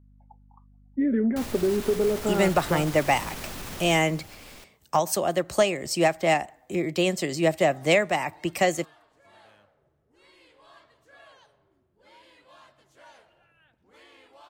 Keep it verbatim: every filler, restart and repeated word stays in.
even behind their back. And also other players. You have to have, your dancers, you have to have their back, because if